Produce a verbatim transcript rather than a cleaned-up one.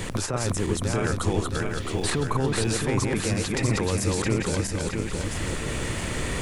Besides, it was bitter cold, so cold that his face began to tingle as he stood.